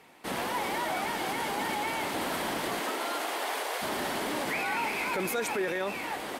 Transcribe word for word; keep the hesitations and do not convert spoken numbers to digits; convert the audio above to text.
Comme ça, je paye rien.